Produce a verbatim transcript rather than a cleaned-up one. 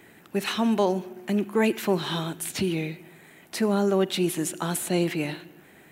with humble and grateful hearts to you, to our Lord Jesus, our Saviour,